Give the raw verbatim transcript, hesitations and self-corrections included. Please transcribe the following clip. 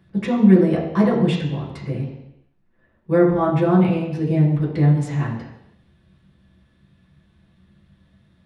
But John, really, I don't wish to walk today. Whereupon John Ames again put down his hat.